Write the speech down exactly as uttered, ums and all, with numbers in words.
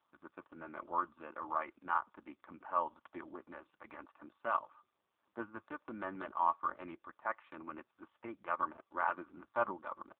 as the Fifth Amendment words it, a right not to be compelled to be a witness against himself. Does the Fifth Amendment offer any protection when it's the state government rather than the federal government